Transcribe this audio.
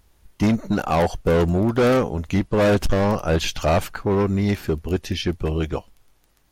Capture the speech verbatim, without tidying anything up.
Dienten auch Bermuda und Gibraltar als Strafkolonie für britische Bürger.